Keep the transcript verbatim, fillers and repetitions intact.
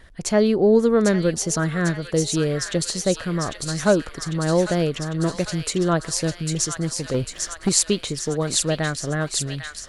I tell you all the remembrances I have of those years just as they come up, and I hope that in my old age I am not getting too like a certain Missus Nickleby, whose speeches were once read out aloud to me.